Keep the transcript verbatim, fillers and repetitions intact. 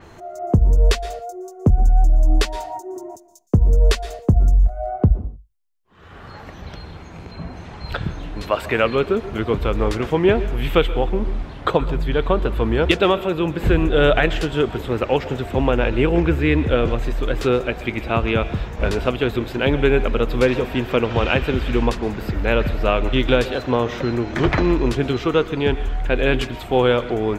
Was geht ab, Leute? Willkommen zu einem neuen Video von mir. Wie versprochen, kommt jetzt wieder Content von mir. Ihr habt am Anfang so ein bisschen äh, Einschnitte bzw. Ausschnitte von meiner Ernährung gesehen, äh, was ich so esse als Vegetarier. Äh, das habe ich euch so ein bisschen eingeblendet, aber dazu werde ich auf jeden Fall nochmal ein einzelnes Video machen, um ein bisschen mehr dazu sagen. Hier gleich erstmal schön Rücken und hintere Schulter trainieren. Kein Energy bis vorher und